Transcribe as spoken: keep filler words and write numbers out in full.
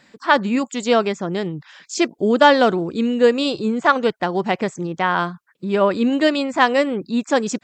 타 뉴욕주 지역에서는 십오 달러로 임금이 인상됐다고 밝혔습니다. 이어 임금 인상은 이천이십사